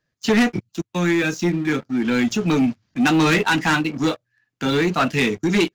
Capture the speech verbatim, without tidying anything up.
Trước hết, chúng tôi xin được gửi lời chúc mừng năm mới an khang thịnh vượng tới toàn thể quý vị